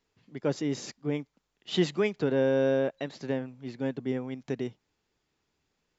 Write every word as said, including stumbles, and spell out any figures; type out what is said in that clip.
because he's going she's going to the Amsterdam. It's going to be a winter day.